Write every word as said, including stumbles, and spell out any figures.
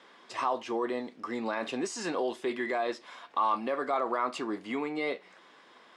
Hal Jordan Green Lantern. This is an old figure, guys. Um, never got around to reviewing it.